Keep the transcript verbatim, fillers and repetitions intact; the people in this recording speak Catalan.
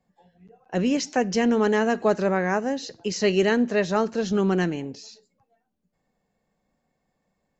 Havia estat ja nomenada quatre vegades i seguiran tres altres nomenaments.